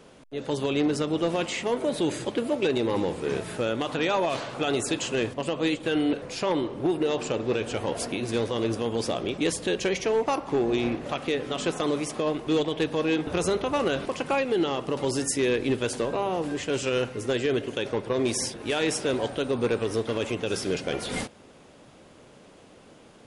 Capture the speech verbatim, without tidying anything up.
Nie pozwolimy zabudować wąwozów. O tym w ogóle nie ma mowy. W materiałach planistycznych, można powiedzieć, ten trzon, główny obszar Górek Czechowskich związanych z wąwozami jest częścią parku i takie nasze stanowisko było do tej pory prezentowane. Poczekajmy na propozycję inwestora. Myślę, że znajdziemy tutaj kompromis. Ja jestem od tego, by reprezentować interesy mieszkańców.